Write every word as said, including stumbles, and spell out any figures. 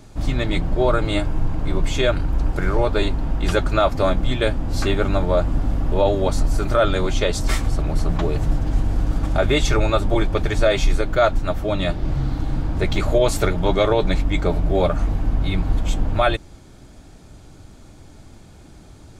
кинами, горами и вообще природой из окна автомобиля северного Лаоса, центральной его части, само собой. А вечером у нас будет потрясающий закат на фоне таких острых, благородных пиков гор. И маленький